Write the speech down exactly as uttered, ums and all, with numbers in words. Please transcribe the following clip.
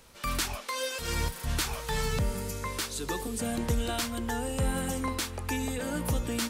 Rồi bầu không gian tình lang ở nơi anh, ký ức vô tình